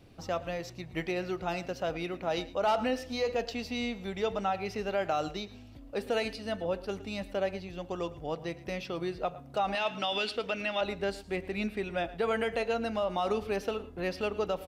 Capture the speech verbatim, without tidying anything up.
से आपने इसकी डिटेल्स उठाई, तस्वीर उठाई और आपने इसकी एक अच्छी सी वीडियो बना के इसी तरह डाल दी। इस तरह की चीज़ें बहुत चलती हैं, इस तरह की चीज़ों को लोग बहुत देखते हैं। शोबिज़ अब कामयाब नॉवेल्स पे बनने वाली दस बेहतरीन फिल्म है। जब अंडरटेकर ने मारूफ रेसलर रेसलर को